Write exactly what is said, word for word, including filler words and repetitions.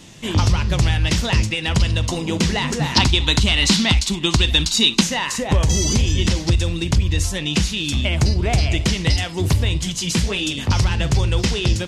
I rock around the clock, then I run up on your block. I give a cat a smack to the rhythm tick-tock. But who he? You know it only be the Sunny T. And who that? The Kinder Arrow thing, Geechee Suede. I ride up on the wave.